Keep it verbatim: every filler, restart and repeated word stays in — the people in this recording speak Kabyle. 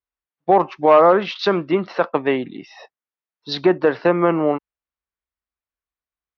Burǧ Buɛṛiṛij d tamdint taqbaylit, tezga-d ar tama n unnar.